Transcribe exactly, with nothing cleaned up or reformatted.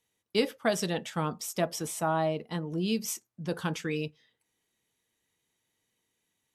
if President Trump steps aside and leaves the country